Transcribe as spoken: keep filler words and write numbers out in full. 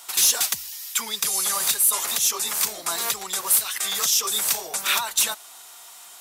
دیشب تو این دنیایی که ساختی شدیم تو، من این دنیا با سختی ها شدیم تو. هرچند